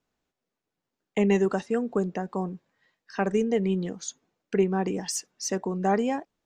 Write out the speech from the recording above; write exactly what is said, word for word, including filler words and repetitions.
En educación cuenta con: Jardín de niños, primarias, secundaria